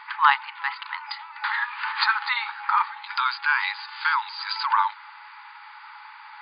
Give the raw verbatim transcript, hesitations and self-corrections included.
Quiet investment. Tell the in those days, films used to roam